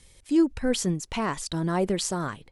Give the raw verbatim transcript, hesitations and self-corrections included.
Few persons passed on either side.